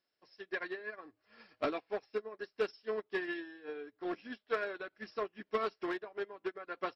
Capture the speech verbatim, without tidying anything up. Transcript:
C'est derrière. Alors forcément des stations qui, euh, qui ont juste euh, la puissance du poste ont énormément de mal à passer.